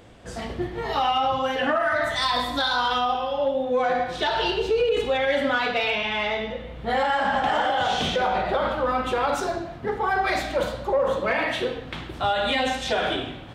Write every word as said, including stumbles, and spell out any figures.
Oh, it hurts as so. Chuck E. Cheese, where is my band? Chuck, Doctor Ron Johnson, you're fine ways just of course of action. Uh, yes, Chucky.